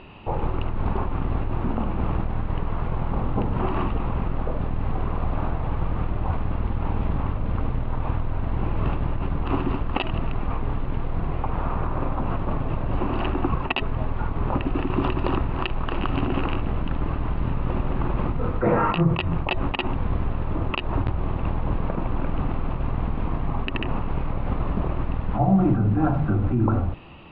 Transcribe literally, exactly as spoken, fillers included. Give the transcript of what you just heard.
Only the best of feelings.